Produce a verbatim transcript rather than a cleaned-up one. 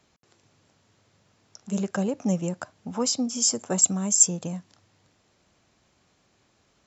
великолепный век восемьдесят восьмая серия